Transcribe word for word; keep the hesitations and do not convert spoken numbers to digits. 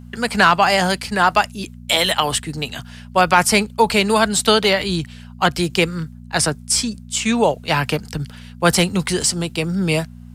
med knapper, og jeg havde knapper i alle afskygninger. Hvor jeg bare tænkte, okay, nu har den stået der i, og det er gennem altså ti til tyve år, jeg har gemt dem. Hvor jeg tænkte, nu gider jeg simpelthen ikke gemme dem mere.